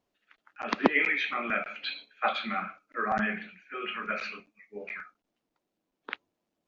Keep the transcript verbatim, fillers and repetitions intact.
As the Englishman left, Fatima arrived and filled her vessel with water.